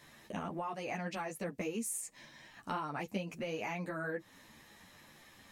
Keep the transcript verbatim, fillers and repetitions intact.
uh, while they energize their base. Um, I think they angered